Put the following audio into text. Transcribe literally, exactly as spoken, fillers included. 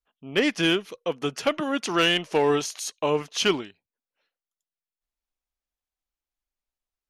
native of the temperate rainforests of Chile.